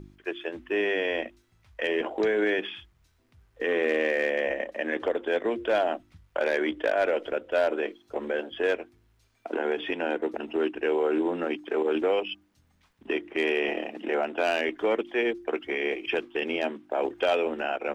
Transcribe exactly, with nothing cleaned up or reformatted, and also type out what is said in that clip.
presenté el jueves eh, en el corte de ruta para evitar o tratar de convencer a los vecinos de Rocantudo y Trébol uno y Trébol dos de que levantaran el corte porque ya tenían pautado una reunión